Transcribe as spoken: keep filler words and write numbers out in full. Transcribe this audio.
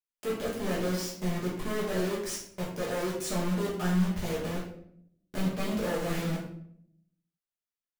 Footage in the poor relics of the old zombie on the table and bent over him.